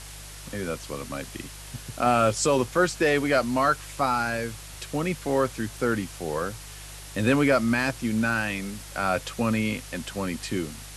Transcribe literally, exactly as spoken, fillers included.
Maybe that's what it might be. Uh, so the first day we got Mark five, twenty-four through thirty-four. And then we got Matthew nine, uh, twenty and twenty-two.